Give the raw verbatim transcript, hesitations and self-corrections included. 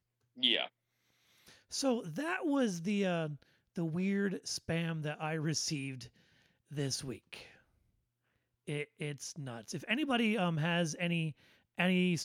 Yeah. So that was the uh, the weird spam that I received this week. It, it's nuts. If anybody um has any any